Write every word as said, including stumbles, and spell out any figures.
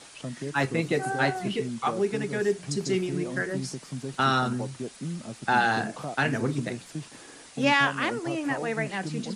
I think it's I think it's probably going to go to, to Jamie Lee Curtis. Um, uh, I don't know. What do you think? Yeah, I'm leaning that way right now too. Just